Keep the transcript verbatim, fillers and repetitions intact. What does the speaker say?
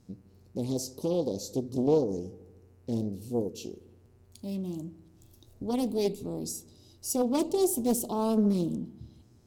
that has called us to glory and virtue. Amen. What a great verse. So what does this all mean?